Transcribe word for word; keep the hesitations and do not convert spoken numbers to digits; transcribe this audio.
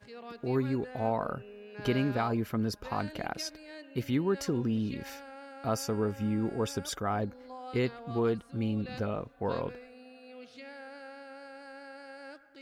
or you are getting value from this podcast, if you were to leave us a review or subscribe, it would mean the world.